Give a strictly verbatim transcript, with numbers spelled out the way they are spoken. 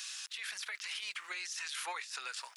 Chief Inspector Heed raised his voice a little.